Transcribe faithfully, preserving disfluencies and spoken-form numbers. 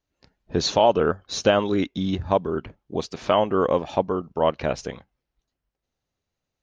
His father, Stanley E. Hubbard, was the founder of Hubbard Broadcasting.